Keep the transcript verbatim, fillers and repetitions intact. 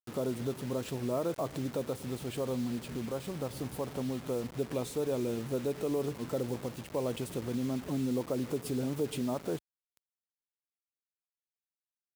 care județul Brașov le are. Activitatea se desfășoară în municipiul Brașov, dar sunt foarte multe deplasări ale vedetelor care vor participa la acest eveniment în localitățile învecinate.